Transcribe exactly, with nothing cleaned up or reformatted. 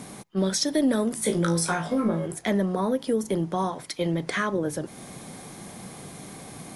Most of the known signals are hormones and the molecules involved in metabolism.